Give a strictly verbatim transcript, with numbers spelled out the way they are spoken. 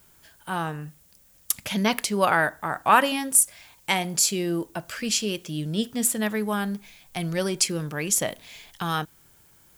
um, connect to our, our audience and to appreciate the uniqueness in everyone and really to embrace it. Um,